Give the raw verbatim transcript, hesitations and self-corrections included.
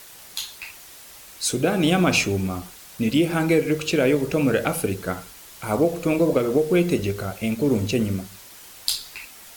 Sudaani y'amashuuma niryo ihanga eriri kukirayo obuto muri Afrika ahabw'okutunga obugabe bw'okwetegeka enkuru nky'enyima.